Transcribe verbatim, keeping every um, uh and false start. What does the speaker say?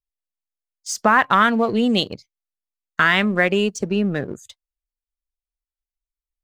Spot on what we need. I'm ready to be moved.